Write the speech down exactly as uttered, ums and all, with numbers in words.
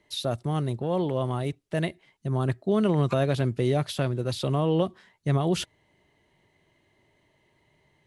että mä oon niin kuin ollut oma itteni ja mä oon nyt kuunnellut noita aikaisempia jaksoja, mitä tässä on ollut, ja mä uskon,